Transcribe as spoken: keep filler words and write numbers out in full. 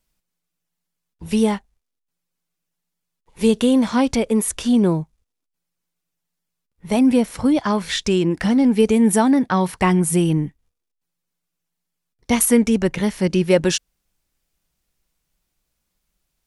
Wir. Wir gehen heute ins Kino. Wenn wir früh aufstehen, können wir den Sonnenaufgang sehen. Das sind die Begriffe, die wir besprechen.